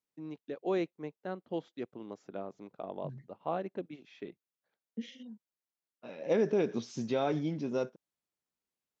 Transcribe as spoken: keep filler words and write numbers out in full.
Kesinlikle o ekmekten tost yapılması lazım kahvaltıda. Harika bir şey. Evet evet, o sıcağı yiyince zaten